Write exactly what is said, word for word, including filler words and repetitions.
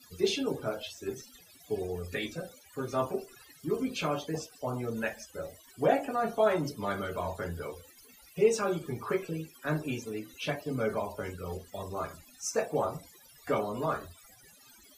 additional purchases for data, for example, you'll be charged this on your next bill. Where can I find my mobile phone bill? Here's how you can quickly and easily check your mobile phone bill online. Step one, go online.